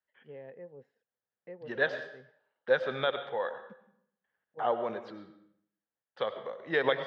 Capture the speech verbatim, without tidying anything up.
Yeah, it was it was Yeah, that's crazy. that's another part I What? wanted to talk about. Yeah, like